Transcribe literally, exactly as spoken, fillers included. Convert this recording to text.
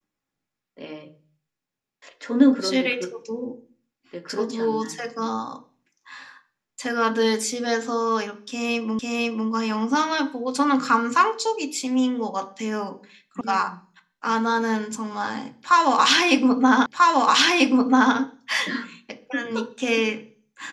네. 저는 그런데 확실히 그 저도 네 그렇지 저도 않나요? 제가 제가 늘 집에서 이렇게 뭐 이렇게 뭔가 영상을 보고 저는 감상 쪽이 취미인 것 같아요. 그러니까 음. 아 나는 정말 파워 아이구나. 파워 아이구나. 약간 이렇게